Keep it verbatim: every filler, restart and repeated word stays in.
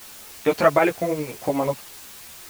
eu trabalho com, com manutenção